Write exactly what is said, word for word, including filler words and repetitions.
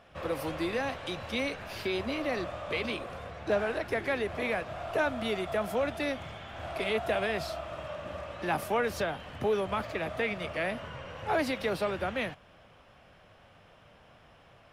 profundidad y que genera el peligro. La verdad que acá le pega tan bien y tan fuerte que esta vez la fuerza pudo más que la técnica, ¿eh? A veces hay que usarlo también.